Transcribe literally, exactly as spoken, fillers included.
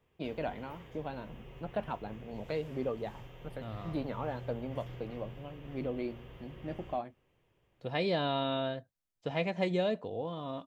nhiều cái đoạn đó chứ không phải là nó kết hợp lại một cái video dài, nó sẽ à. chia nhỏ ra từng nhân vật từng nhân vật có video riêng. Nếu Phúc coi tôi thấy uh, tôi thấy cái thế giới của